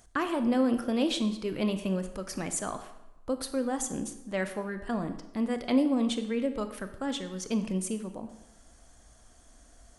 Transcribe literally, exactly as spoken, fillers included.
I had no inclination to do anything with books myself. Books were lessons, therefore repellent, and that anyone should read a book for pleasure was inconceivable.